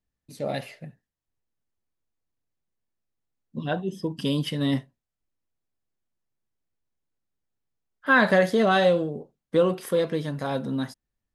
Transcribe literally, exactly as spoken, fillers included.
Isso eu acho, cara. Lá do sul quente, né? Ah, cara, sei lá, eu, pelo que foi apresentado na